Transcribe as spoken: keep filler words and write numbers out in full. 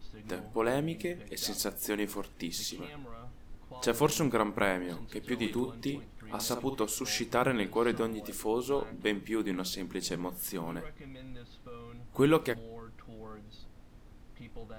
polemiche e sensazioni fortissime. C'è forse un gran premio che più di tutti ha saputo suscitare nel cuore di ogni tifoso ben più di una semplice emozione. Quello che